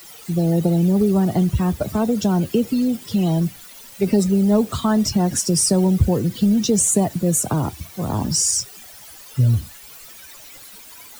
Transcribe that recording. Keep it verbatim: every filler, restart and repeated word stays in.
there that I know we want to unpack. But Father John, if you can, because we know context is so important, can you just set this up for us? Yeah.